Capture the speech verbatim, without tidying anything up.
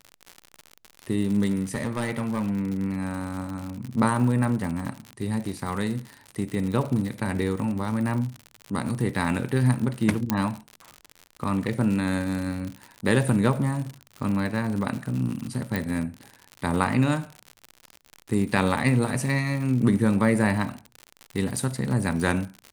Thì mình sẽ vay trong vòng à, ba mươi năm chẳng hạn, thì hai tỷ sáu đấy thì tiền gốc mình sẽ trả đều trong vòng ba mươi năm. Bạn có thể trả nợ trước hạn bất kỳ lúc nào. Còn cái phần à, đấy là phần gốc nhá. Còn ngoài ra thì bạn cũng sẽ phải à, trả lãi nữa. Thì trả lãi lãi sẽ bình thường vay dài hạn thì lãi suất sẽ là giảm dần.